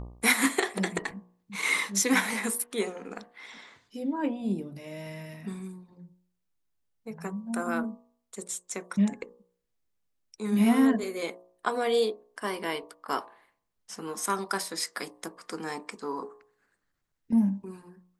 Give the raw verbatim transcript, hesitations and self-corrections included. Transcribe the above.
うん。姉妹が好きなんだ。島いいよね。うん。よかった。じゃちっちゃくて。ね。今まね。でで、あまり海外とか、そのさんカ所しか行ったことないけど、うん。うん。